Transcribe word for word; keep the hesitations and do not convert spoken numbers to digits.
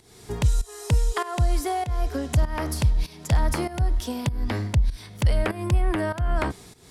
I wish that I could touch, touch you again, feeling in love.